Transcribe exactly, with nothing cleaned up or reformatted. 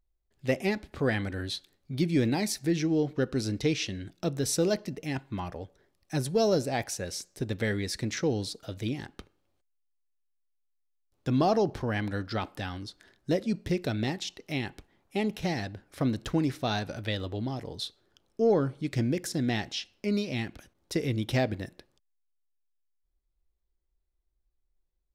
The amp parameters give you a nice visual representation of the selected amp model, as well as access to the various controls of the amp. The model parameter dropdowns let you pick a matched amp and cab from the twenty-five available models, or you can mix and match any amp to any cabinet.